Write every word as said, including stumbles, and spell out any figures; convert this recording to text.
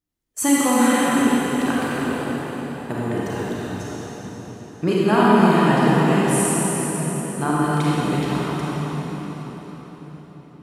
Sen kom härligheten knackade på. Jag borde inte ha dött. Mitt namn är Herre Reis. Namnet klingar bekant.